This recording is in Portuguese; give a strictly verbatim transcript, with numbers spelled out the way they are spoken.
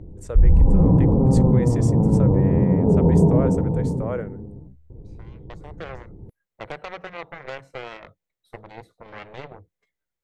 Saber que tu não tem como te conhecer sem tu saber, saber história, saber tua história, né? Sim, com certeza. Até tava tendo uma conversa sobre isso com um amigo,